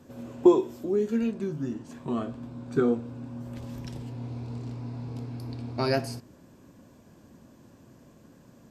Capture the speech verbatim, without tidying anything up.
But we're gonna do this. Hold on. So. Oh, that's.